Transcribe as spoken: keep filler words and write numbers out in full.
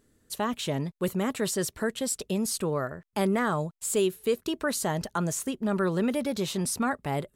satisfaction with mattresses purchased in-store. And now, save fifty percent on the Sleep Number limited edition smart bed,